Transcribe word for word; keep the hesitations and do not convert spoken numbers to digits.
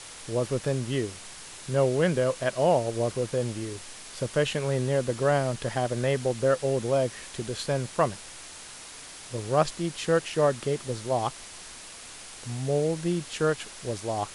was within view. No window at all was within view, sufficiently near the ground to have enabled their old legs to descend from it. The rusty churchyard gate was locked. The moldy church was locked.